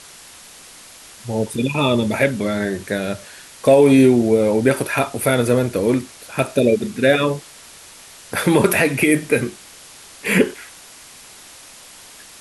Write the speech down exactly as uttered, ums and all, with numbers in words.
هو بصراحة أنا بحبه يعني كقوي و- وبياخد حقه فعلا زي ما أنت قلت حتى لو بدراعه. مضحك جدا.